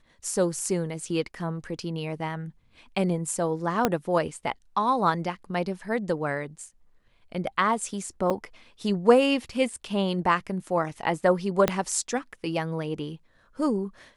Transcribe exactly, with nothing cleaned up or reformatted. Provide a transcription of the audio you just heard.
so soon as he had come pretty near them, and in so loud a voice that all on deck might have heard the words. And as he spoke, he waved his cane back and forth as though he would have struck the young lady, who,